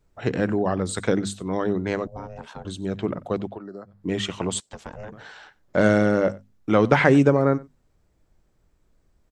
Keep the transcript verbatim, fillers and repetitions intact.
قالوا على الذكاء الاصطناعي وان هي مجموعه الخوارزميات والاكواد وكل ده، ماشي خلاص اتفقنا. آه لو ده حقيقي، ده معناه